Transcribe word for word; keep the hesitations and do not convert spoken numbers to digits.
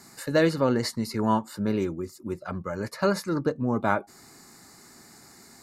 For those of our listeners who aren't familiar with, with Umbrella, tell us a little bit more about